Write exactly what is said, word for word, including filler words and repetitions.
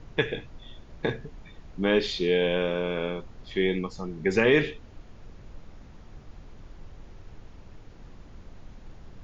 ماشي. آه، فين مثلا؟ الجزائر.